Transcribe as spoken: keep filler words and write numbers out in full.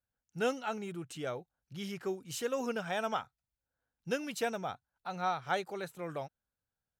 नों आंनि रुटिआव गिहिखौ इसेल' होनो हाया नामा? नों मिथिया नामा आंहा हाइ कलेस्टेरल दं?